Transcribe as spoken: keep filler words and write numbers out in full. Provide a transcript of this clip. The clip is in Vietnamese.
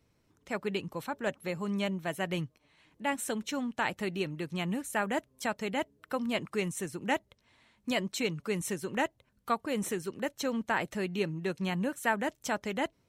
theo quy định của pháp luật về hôn nhân và gia đình, đang sống chung tại thời điểm được nhà nước giao đất, cho thuê đất, công nhận quyền sử dụng đất, nhận chuyển quyền sử dụng đất, có quyền sử dụng đất chung tại thời điểm được nhà nước giao đất, cho thuê đất